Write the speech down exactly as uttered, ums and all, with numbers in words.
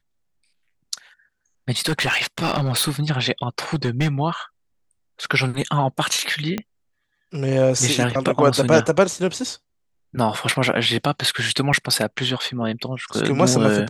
Mais dis-toi que j'arrive pas à m'en souvenir, j'ai un trou de mémoire, parce que j'en ai un en particulier, Mais euh, mais c'est, il j'arrive parle de pas à quoi? m'en T'as pas, souvenir. t'as pas le synopsis? Non, franchement, j'a- j'ai pas, parce que justement, je pensais à plusieurs films en même temps. Je- Parce que moi, ça Dont, m'a fait, euh,